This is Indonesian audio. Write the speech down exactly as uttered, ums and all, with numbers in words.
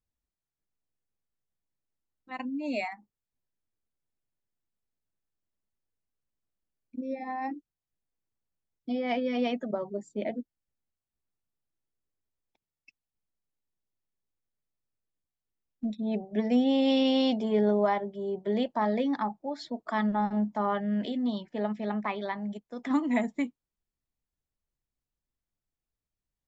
Marni ya. Iya, iya, iya, iya itu bagus sih. Aduh, Ghibli di luar Ghibli paling aku suka nonton ini film-film Thailand gitu tau gak sih?